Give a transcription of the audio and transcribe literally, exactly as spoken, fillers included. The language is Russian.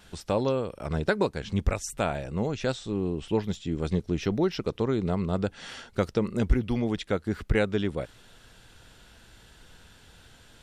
стала, она и так была, конечно, непростая, но сейчас сложностей возникло еще больше, которые нам надо как-то придумывать, как их преодолевать.